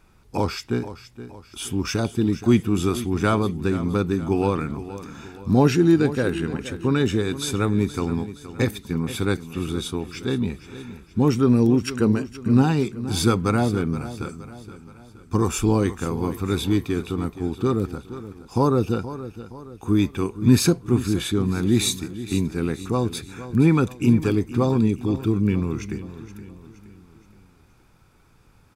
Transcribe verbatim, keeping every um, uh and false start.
Още слушатели, които заслужават да им бъде говорено. Може ли да кажем, че понеже е сравнително ефтино средство за съобщение, може да налучкаме най-забравената прослойка в развитието на културата, хората, които не са професионалисти, интелектуалци, но имат интелектуални и културни нужди.